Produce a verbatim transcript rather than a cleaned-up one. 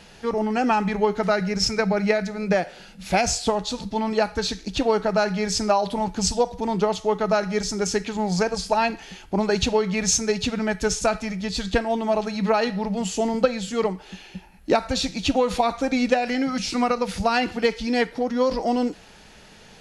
Onun hemen bir boy kadar gerisinde Bariyer dibinde Fast Churchill, bunun yaklaşık iki boy kadar gerisinde Altınol Kızılok, bunun dört boy kadar gerisinde sekiz numaralı Zerisline, bunun da iki boy gerisinde iki bir metre start yeri geçirirken on numaralı İbrahim grubun sonunda izliyorum. Yaklaşık iki boy farkları ilerleniyor. üç numaralı Flying Black yine koruyor. Onun